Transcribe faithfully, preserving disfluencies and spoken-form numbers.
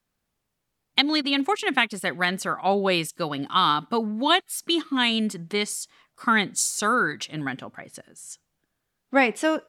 Emily, the unfortunate fact is that rents are always going up, but what's behind this current surge in rental prices? Right. So